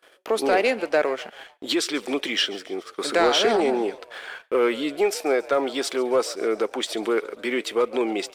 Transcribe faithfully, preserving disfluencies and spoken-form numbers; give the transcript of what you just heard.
Просто нет. Аренда дороже. Если внутри Шенгенского соглашения, да, да. Нет. Единственное, там, если у вас, допустим, вы берете в одном месте